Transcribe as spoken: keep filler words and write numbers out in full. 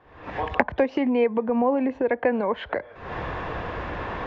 а кто сильнее богомол или сороконожка